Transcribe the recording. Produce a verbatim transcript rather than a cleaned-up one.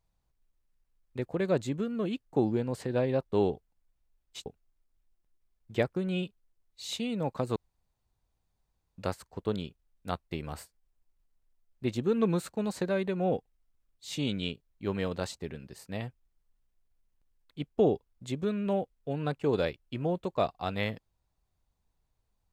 で、これが自分のいっこ上の世代だと、逆に C の家族を出すことになっています。で、自分の息子の世代でも C に嫁を出してるんですね。一方、自分の女兄弟、妹か姉